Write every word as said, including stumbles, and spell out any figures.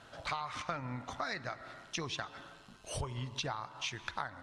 他很快的就想回家去看